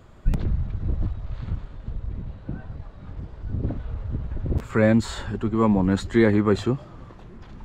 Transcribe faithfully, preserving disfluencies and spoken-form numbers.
Friends, etu kiba monastery ahi paisu.